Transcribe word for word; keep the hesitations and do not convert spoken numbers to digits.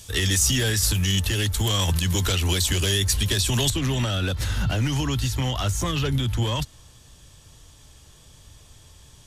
Et les C I S du territoire du Bocage-Bressuire, explication dans ce journal. Un nouveau lotissement à Saint-Jacques-de-Thouars.